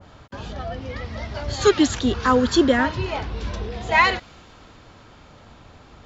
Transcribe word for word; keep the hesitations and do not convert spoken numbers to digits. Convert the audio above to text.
Суперский, а у тебя?